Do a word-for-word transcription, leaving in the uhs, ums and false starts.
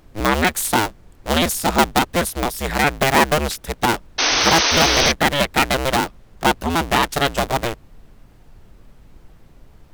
ମାନେକ୍‌ଶା ଉଣେଇଶ ଶହ ବତିଶ ମସିହାରେ ଡେରାଡୁନ୍ ସ୍ଥିତ ଭାରତୀୟ ମିଲିଟାରୀ ଏକାଡେମୀର ପ୍ରଥମ ବ୍ୟାଚ୍‌ରେ ଯୋଗ ଦେଇଥିଲେ।